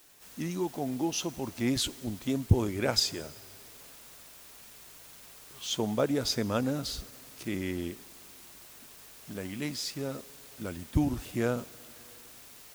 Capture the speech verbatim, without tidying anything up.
Y digo con gozo porque es un tiempo de gracia. Son varias semanas que la iglesia, la liturgia,